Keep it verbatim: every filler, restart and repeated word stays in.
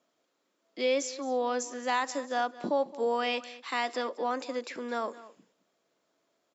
This was that the poor boy had wanted to know.